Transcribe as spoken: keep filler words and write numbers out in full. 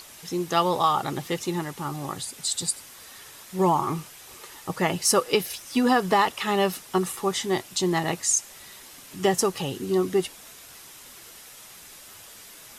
Using double odd on a fifteen hundred pound horse. It's just wrong. Okay, so if you have that kind of unfortunate genetics, that's okay. You know, but